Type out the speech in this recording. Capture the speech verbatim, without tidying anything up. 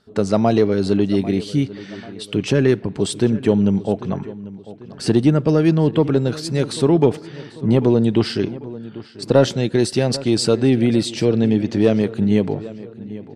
замаливая за людей грехи, стучали по пустым темным окнам. Среди наполовину утопленных в снег срубов не было ни души. Страшные крестьянские сады вились черными ветвями к небу.